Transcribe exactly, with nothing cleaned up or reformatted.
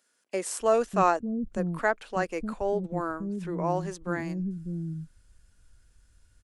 a slow thought that crept like a cold worm through all his brain.